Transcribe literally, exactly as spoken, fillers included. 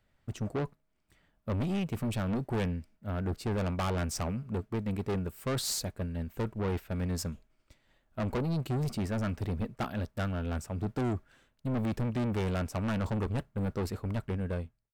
ở Trung Quốc. Ở Mỹ thì phong trào nữ quyền uh, được chia ra làm ba làn sóng, được biết đến cái tên The First, Second and Third Wave Feminism. Um, có những nghiên cứu thì chỉ ra rằng thời điểm hiện tại là đang là làn sóng thứ tư, nhưng mà vì thông tin về làn sóng này nó không đồng nhất nên tôi sẽ không nhắc đến ở đây.